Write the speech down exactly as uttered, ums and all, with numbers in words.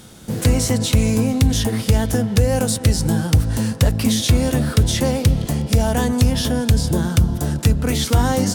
Тисячі інших я тебе розпізнав, таких щирих очей я раніше не знав. Ти прийшла із